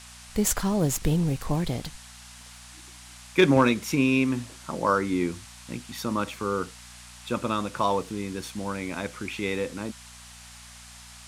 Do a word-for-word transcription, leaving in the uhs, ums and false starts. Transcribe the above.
This call is being recorded. Good morning, team. How are you? Thank you so much for jumping on the call with me this morning. I appreciate it. And I